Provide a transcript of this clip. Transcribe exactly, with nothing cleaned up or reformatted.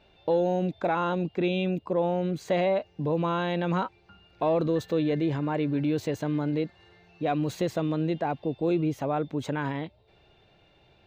ओम cram cream Chrome सह भौमाय नमः। और दोस्तों, यदि हमारी वीडियो से संबंधित या मुझसे संबंधित आपको कोई भी सवाल पूछना है